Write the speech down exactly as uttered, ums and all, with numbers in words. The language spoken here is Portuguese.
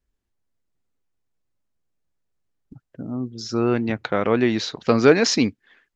Tanzânia, cara, olha isso. Tanzânia, sim.